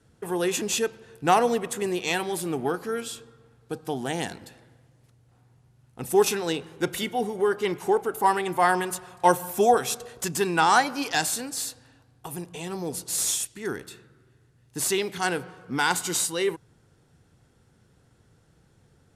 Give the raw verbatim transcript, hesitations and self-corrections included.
relationship not only between the animals and the workers, but the land. Unfortunately, the people who work in corporate farming environments are forced to deny the essence of an animal's spirit, the same kind of master-slave